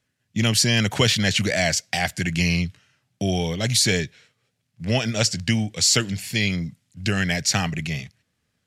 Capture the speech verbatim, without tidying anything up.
You know what I'm saying? A question that you could ask after the game, or like you said, wanting us to do a certain thing during that time of the game.